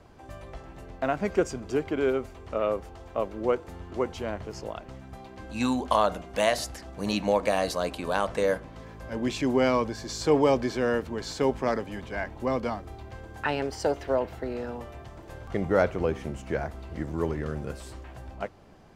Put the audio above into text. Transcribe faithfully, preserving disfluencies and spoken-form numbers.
And I think that's indicative of, of what, what Jack is like. You are the best. We need more guys like you out there. I wish you well. This is so well deserved. We're so proud of you, Jack. Well done. I am so thrilled for you. Congratulations, Jack. You've really earned this.